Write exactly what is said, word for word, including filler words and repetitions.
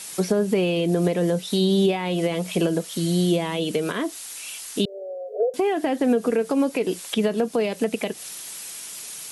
cursos de numerología y de angelología y demás. Y no sé, o sea, se me ocurrió como que quizás lo podía platicar